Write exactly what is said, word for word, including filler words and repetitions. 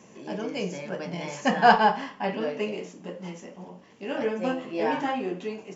I don't think it's bird nest I don't think it's bird nest at all you know remember every time you drink